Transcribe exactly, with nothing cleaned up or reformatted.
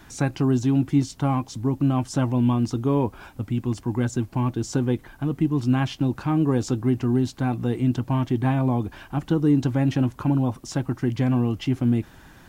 set to resume peace talks broken off several months ago. The People's Progressive Party Civic and the People's National Congress agreed to restart the inter-party dialogue after the intervention of Commonwealth Secretary General Chief Emeka